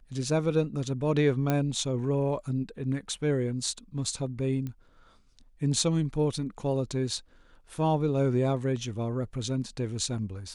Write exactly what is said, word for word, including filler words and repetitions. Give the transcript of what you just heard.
It is evident that a body of men so raw and inexperienced must have been, in some important qualities, far below the average of our representative assemblies.